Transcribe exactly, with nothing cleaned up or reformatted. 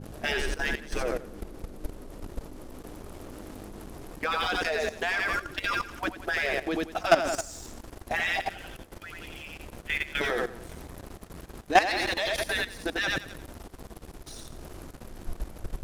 as they deserve. God has never dealt with man, with us, as we deserve. That is in essence the definition